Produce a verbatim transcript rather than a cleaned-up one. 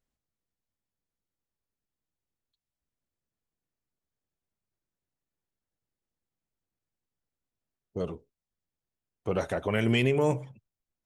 Pero, pero acá con el mínimo.